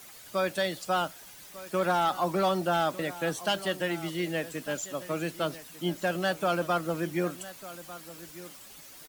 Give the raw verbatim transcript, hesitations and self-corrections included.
społeczeństwa, która ogląda niektóre stacje telewizyjne, czy też no, korzysta z internetu, ale bardzo wybiórczo.